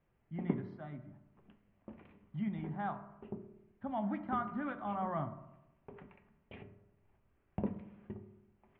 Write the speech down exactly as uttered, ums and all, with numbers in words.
You need a Savior. You need help. Come on, we can't do it on our own.